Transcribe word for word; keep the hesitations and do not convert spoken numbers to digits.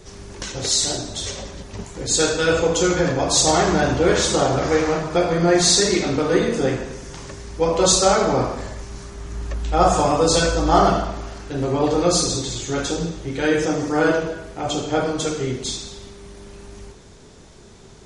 has sent. They said therefore to him, What sign then doest thou, that we, that we may see and believe thee? What dost thou work? Our fathers ate the manna in the wilderness, as it is written, He gave them bread out of heaven to eat.